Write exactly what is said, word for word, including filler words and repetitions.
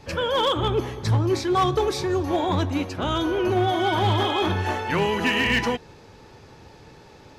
城城市劳动是我的承诺，有一种